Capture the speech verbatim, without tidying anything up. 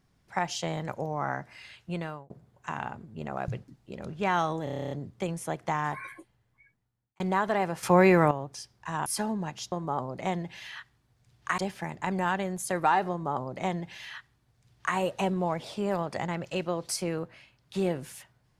depression, or, you know, um, you know, I would, you know, yell and things like that. And now that I have a four-year-old, uh, so much mode, and I'm different. I'm not in survival mode, and I am more healed, and I'm able to give